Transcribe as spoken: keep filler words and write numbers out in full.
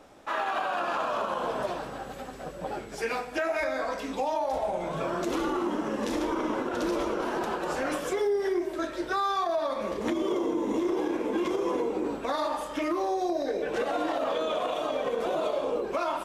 C'est la terre qui gronde. C'est le souffle qui donne. Parce que l'eau